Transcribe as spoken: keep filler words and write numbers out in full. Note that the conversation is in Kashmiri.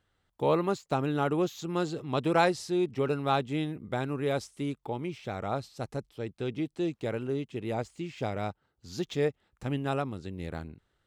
کولمس تامل ناڈوَس منٛز مدوراے سۭتۍ جوڑن واجٮ۪ن بین الریاستی قومی شاہراہ ستھَ ہتھ ژۄیتأجی تہٕ کیرالہ ہٕچ ریاستی شاہراہ زٕ چھےٚ تھینمالا منٛزٕ نیران۔